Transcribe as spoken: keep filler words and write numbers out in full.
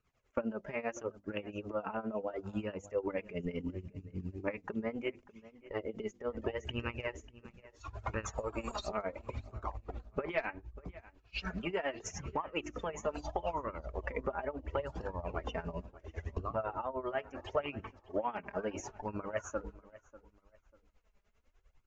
from the past already, but I don't know why E A is still recommended. Recommended? Uh, it is still the best game, I guess. Best horror game. All right. But yeah, but yeah. You guys want me to play some horror, okay? But I don't play horror on my channel. But I would like to play one at least for the rest of the rest of